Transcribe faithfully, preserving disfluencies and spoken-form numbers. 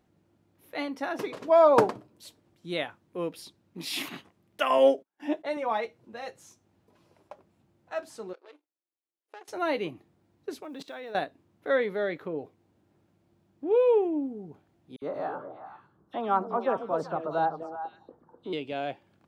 Fantastic. Whoa. Yeah. Oops. Oh. Anyway, that's absolutely fascinating. Just wanted to show you that. Very, very cool. Woo. Yeah. Hang on. I'll get a close-up of that. Here you go.